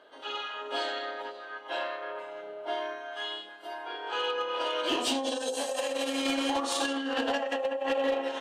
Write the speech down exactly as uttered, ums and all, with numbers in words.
以前的黑不是黑，